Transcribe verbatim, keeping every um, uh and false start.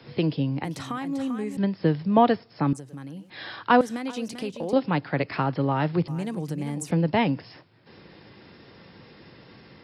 thinking and timely movements of modest sums of money, I was managing to keep all of my credit cards alive with minimal demands from the banks.